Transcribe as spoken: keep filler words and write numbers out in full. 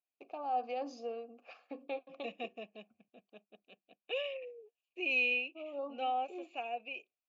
Fica lá viajando. Sim, nossa, sabe